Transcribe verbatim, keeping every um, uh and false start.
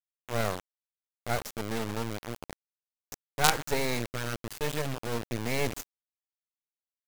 Well, that's the real moment. That day when a decision will be made